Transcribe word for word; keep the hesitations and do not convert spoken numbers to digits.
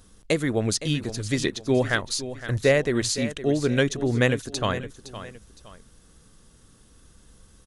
Everyone was eager to visit Gore House, and there they received all the notable men of the time.